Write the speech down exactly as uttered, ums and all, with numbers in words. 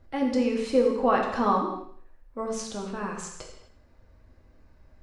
And do you feel quite calm? Rostov asked.